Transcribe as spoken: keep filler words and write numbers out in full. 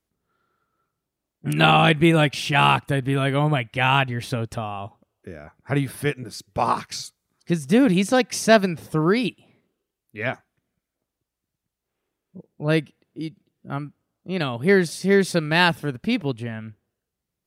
No, I'd be like shocked. I'd be like, oh my God, you're so tall. Yeah. How do you fit in this box? Because, dude, he's like seven three. Yeah. Like, he, um, you know, here's here's some math for the people, Jim.